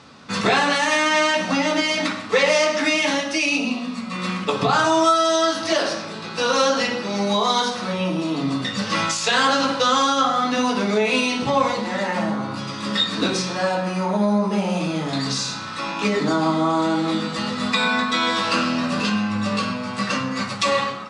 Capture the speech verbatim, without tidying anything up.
Brown-eyed women, red grenadine. The bottle was dust, the liquor was cream. Sound of the thunder with the rain pouring down. Looks like the old man's getting on.